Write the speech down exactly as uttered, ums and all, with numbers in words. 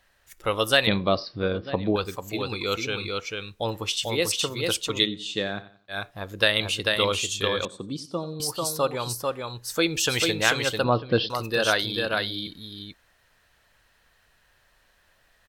wprowadzeniem was w fabułę tego filmu i o czym, i o czym on właściwie jest. Chciałbym też podzielić się, wydaje mi się, wydaje dość, mi się dość osobistą historią, historią, swoimi przemyśleniami na temat też Tindera i, i